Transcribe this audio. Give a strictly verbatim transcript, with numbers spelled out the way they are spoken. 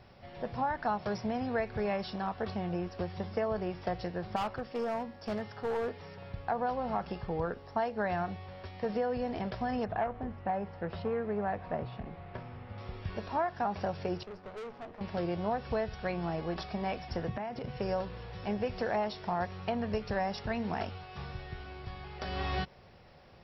The park offers many recreation opportunities with facilities such as a soccer field, tennis courts, a roller hockey court, playground, pavilion, and plenty of open space for sheer relaxation. The park also features the recently completed Northwest Greenway, which connects to the Badgett Field and Victor Ashe Park and the Victor Ashe Greenway.